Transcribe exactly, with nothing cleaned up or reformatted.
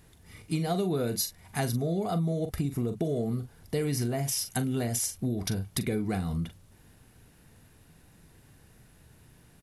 In other words, as more and more people are born, there is less and less water to go round.